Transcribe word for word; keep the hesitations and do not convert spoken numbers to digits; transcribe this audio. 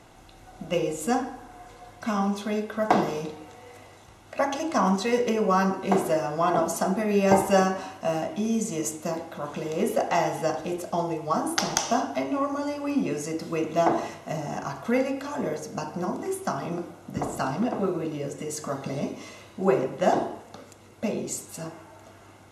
this country crackly. Crackly country is one, is, uh, one of Samperia's uh, uh, easiest cracklies, as uh, it's only one step, and normally we use it with uh, uh, acrylic colors, but not this time. This time we will use this crackly with uh, pastes.